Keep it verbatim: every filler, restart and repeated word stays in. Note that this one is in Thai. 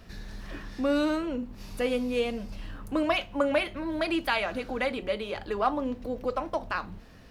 มึงใจเย็นๆมึงไม่มึงไม่มึงไม่ดีใจเหรอที่กูได้ดิบได้ดีอะหรือว่ามึงกูกูต้องตกต่ำ